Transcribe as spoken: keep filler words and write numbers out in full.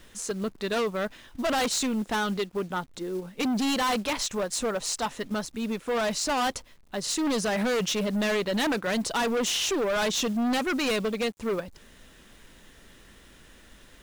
and looked it over, but I soon found it would not do. Indeed, I guessed what sort of stuff it must be before I saw it. As soon as I heard she had married an emigrant, I was sure I should never be able to get through it.